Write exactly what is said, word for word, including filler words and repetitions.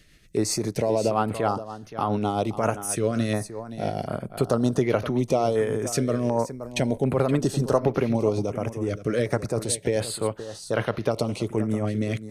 e si ritrova davanti a, a una riparazione eh, totalmente gratuita, e sembrano, diciamo, comportamenti fin troppo premurosi da parte di Apple. È capitato spesso, era capitato anche col mio iMac